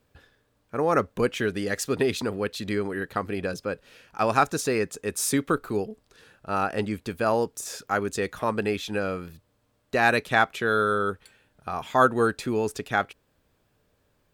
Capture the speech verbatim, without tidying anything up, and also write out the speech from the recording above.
I don't want to butcher the explanation of what you do and what your company does, but I will have to say it's it's super cool. Uh, and you've developed, I would say, a combination of data capture, uh, hardware tools to capture